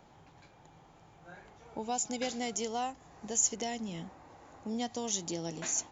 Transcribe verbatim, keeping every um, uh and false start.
у вас наверное дела до свидания у меня тоже делались